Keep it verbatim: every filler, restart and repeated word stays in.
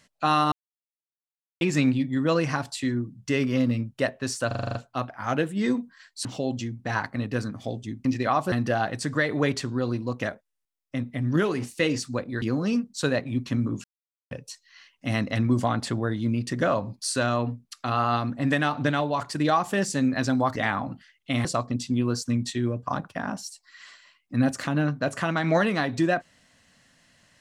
um, amazing. You, you really have to dig in and get this stuff up out of you to hold you back, and it doesn't hold you into the office. And uh, it's a great way to really look at and, and really face what you're feeling so that you can move it and, and move on to where you need to go. So, um, and then I'll, then I'll walk to the office, and as I'm walking down, and I'll continue listening to a podcast. And that's kind of, that's kind of my morning. I do that